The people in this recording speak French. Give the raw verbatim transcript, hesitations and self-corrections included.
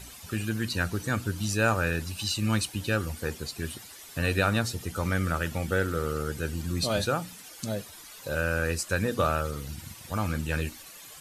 Plus de buts, il y a un côté un peu bizarre et difficilement explicable en fait, parce que l'année dernière c'était quand même la ribambelle, euh, David Luiz, ouais. tout ça. Ouais. Euh, et cette année, bah, euh, voilà, on aime bien les